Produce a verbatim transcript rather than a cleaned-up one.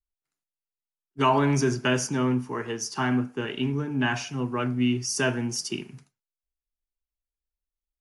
Gollings is best known for his time with the England national rugby sevens team.